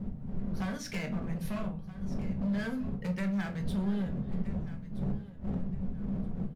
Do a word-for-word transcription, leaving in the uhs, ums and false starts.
redskaber, man får med den her metode.